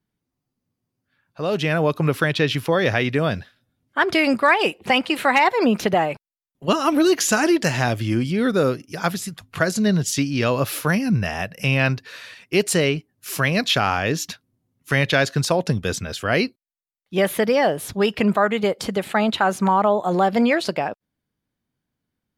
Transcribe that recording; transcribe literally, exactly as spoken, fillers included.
Hello, Jana. Welcome to Franchise Euphoria. How you doing? I'm doing great. Thank you for having me today. Well, I'm really excited to have you. You're the obviously the president and C E O of FranNet, and it's a franchised franchise consulting business, right? Yes, it is. We converted it to the franchise model eleven years ago.